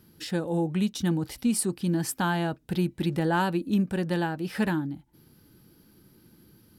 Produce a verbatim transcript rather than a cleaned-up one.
Še o ogljičnem odtisu, ki nastaja pri pridelavi in predelavi hrane.